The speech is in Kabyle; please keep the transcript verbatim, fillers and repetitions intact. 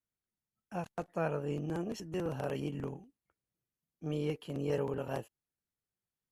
Axaṭer dinna i s-d-iḍher Yillu, mi akken yerwel ɣef